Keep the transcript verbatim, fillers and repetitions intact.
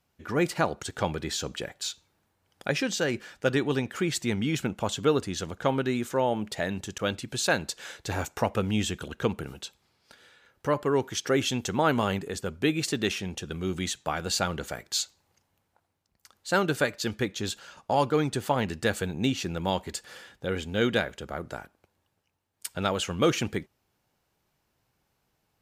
a great help to comedy subjects. I should say that it will increase the amusement possibilities of a comedy from ten to twenty percent to have proper musical accompaniment. Proper orchestration, to my mind, is the biggest addition to the movies by the sound effects. Sound effects in pictures are going to find a definite niche in the market, there is no doubt about that. And that was from Motion Picture.